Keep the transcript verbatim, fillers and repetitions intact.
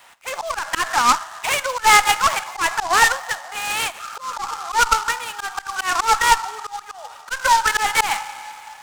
พี่พูดแบบนั้นเหรอพี่ดูแลไงก็เห็นขวัญแต่ว่ารู้สึกดีว่ามึงไม่มีเงินมาดูแลพ่อแม่กูดูอยู่ก็ดูไปเลยเนี่ย